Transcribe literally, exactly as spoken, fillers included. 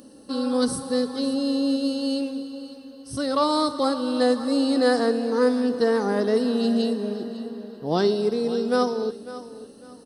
المستقيم صراط الذين أنعمت عليهم غير المغضوب